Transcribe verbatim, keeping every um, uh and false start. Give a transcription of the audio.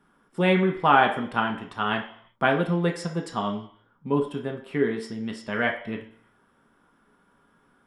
Flame replied from time to time by little licks of the tongue, most of them curiously misdirected.